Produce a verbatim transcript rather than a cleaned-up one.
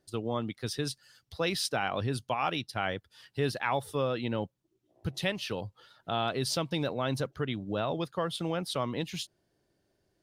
the one because his play style, his body type, his alpha, you know, potential uh, is something that lines up pretty well with Carson Wentz. So I'm interested